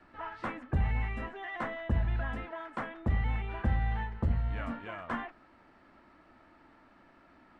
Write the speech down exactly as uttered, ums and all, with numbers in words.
She's blazing, everybody wants her name. Yeah, yeah.